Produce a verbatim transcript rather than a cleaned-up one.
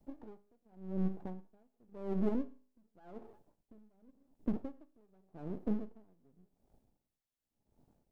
Großbritannien, Frankreich, Belgien, die Schweiz, Finnland, die Tschechoslowakei und Italien.